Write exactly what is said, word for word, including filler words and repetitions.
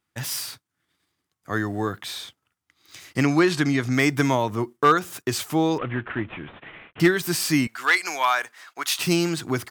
Yes, are your works. In wisdom you have made them all. The earth is full of your creatures. Here is the sea, great and wide, which teems with